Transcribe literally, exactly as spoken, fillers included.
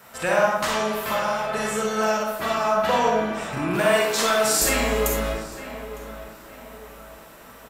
Style profile, there's a lot of five oh, and I ain't tryna see you.